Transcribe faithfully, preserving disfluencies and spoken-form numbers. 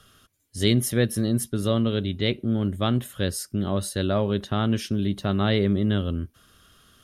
Sehenswert sind insbesondere die Decken- und Wandfresken aus der lauretanischen Litanei im Inneren.